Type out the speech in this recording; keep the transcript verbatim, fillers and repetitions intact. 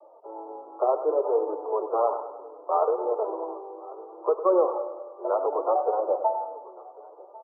隠れているつもりか。丸見えだよ。こっち来いよ。なとこ立ってないで。